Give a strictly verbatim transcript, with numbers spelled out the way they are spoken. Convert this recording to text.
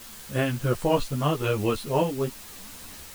and her foster mother was always